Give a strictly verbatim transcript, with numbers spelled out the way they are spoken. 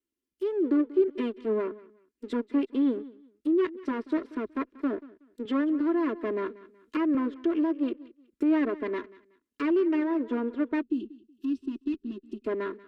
ᱤᱧ ᱫᱩᱠᱤᱧ ᱟᱹᱭᱠᱟᱹᱣᱟ ᱡᱚᱠᱷᱮᱡ ᱤᱧ ᱤᱧᱟᱹᱜ ᱪᱟᱥᱚᱜ ᱥᱟᱯᱟᱵ ᱠᱚ ᱡᱚᱝ ᱫᱷᱚᱨᱟ ᱟᱠᱟᱱᱟ ᱟᱨ ᱱᱚᱥᱴᱚᱜ ᱞᱟᱹᱜᱤᱫ ᱛᱮᱭᱟᱨ ᱟᱠᱟᱱᱟ᱾ ᱟᱞᱮ ᱱᱟᱣᱟ ᱡᱚᱱᱛᱨᱚᱯᱟᱹᱛᱤ ᱟᱨ ᱥᱟᱯᱟᱵ ᱞᱟᱹᱠᱛᱤ ᱠᱟᱱᱟ᱾